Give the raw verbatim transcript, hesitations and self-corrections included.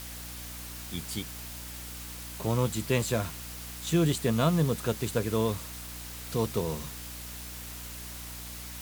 いち、この自転車修理して何年も使ってきたけどとうとう